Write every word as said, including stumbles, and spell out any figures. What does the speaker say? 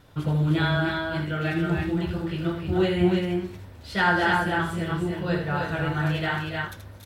mancomunada entre organismos públicos que no pueden ya darse el lujo de trabajar de manera